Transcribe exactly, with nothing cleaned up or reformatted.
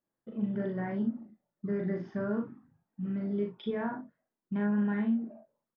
In the line, the reserve militia, never mind,